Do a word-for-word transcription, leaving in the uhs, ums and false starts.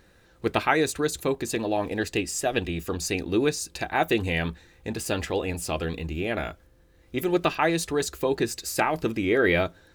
with the highest risk focusing along Interstate seventy from Saint Louis to Effingham into central and southern Indiana. Even with the highest risk focused south of the area,